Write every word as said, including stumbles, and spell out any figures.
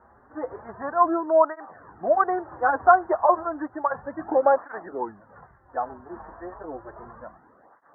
Ve ejderi alıyor No Name. No Name yani sanki az önceki maçtaki komentörü gibi oynuyor. Yalnız bu şüpheysen olacak olacağım.